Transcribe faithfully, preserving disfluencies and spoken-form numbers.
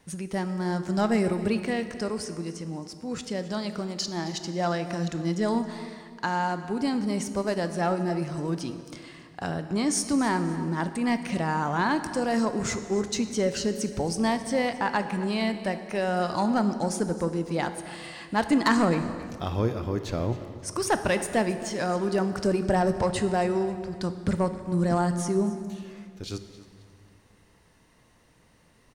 Vítam v novej rubrike, ktorú si budete môcť spúšťať do nekonečna a ešte ďalej každú nedeľu a budem v nej spovedať zaujímavých ľudí. Dnes tu mám Martina Kráľa, ktorého už určite všetci poznáte a ak nie, tak on vám o sebe povie viac. Martin, ahoj. Ahoj, ahoj, čau. Skús sa predstaviť ľuďom, ktorí práve počúvajú túto prvotnú reláciu. Takže